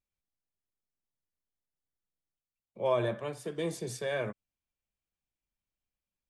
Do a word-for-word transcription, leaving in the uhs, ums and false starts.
Olha, para ser bem sincero,